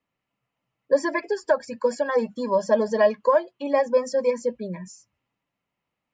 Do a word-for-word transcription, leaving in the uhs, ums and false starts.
Los efectos tóxicos son aditivos a los del alcohol y las benzodiazepinas.